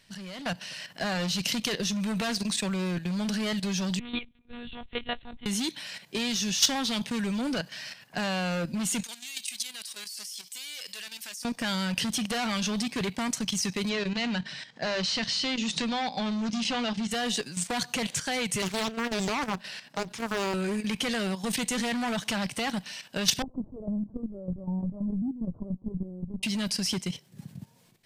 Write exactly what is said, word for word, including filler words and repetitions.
réel. Euh, j'écris, je me base donc sur le, le monde réel d'aujourd'hui. J'en fais de la fantaisie et je change un peu le monde. Euh, mais c'est pour mieux étudier notre société, de la même façon qu'un critique d'art a un jour dit que les peintres qui se peignaient eux-mêmes euh, cherchaient justement, en modifiant leur visage, voir quels traits étaient réellement les leurs, euh, pour euh, lesquels euh, reflétaient réellement leur caractère. Euh, je pense que c'est la même chose dans, dans le livre pour essayer d'étudier notre société.